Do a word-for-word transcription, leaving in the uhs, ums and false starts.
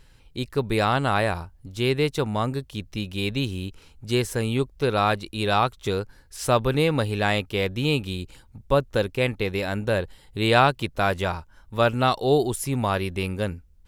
इक ब्यान आया जेह्दे च मंग कीती गेदी ही जे संयुक्त राज इराक च सभनें महिला कैदियें गी ब्हत्तर घैंटें दे अंदर रिहाऽ कीता जाऽ, बरना ओह् उस्सी मारी देङन।